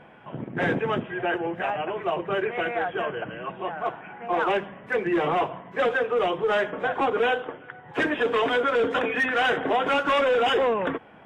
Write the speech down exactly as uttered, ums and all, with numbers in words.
哎，这么时代无同啊，拢老师咧才才少年的哦。哦，来正题啊哈，廖建志老师来来看这边清晰懂的这个证据来，华家多的来。